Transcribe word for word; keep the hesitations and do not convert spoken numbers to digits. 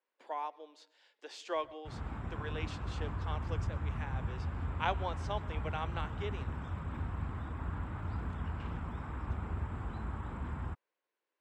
problems, the struggles, the relationship conflicts that we have is, I want something, but I'm not getting it.